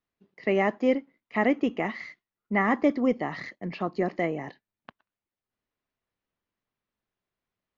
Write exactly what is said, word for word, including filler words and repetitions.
creadur caredigach na dedwyddach yn rhodio'r ddaear.